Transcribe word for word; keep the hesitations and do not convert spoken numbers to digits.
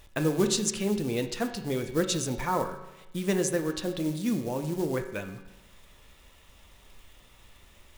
And the witches came to me and tempted me with riches and power, even as they were tempting you while you were with them.